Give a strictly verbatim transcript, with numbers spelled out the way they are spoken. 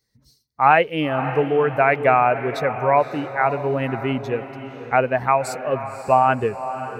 I am the Lord thy God, which have brought thee out of the land of Egypt, out of the house of bondage.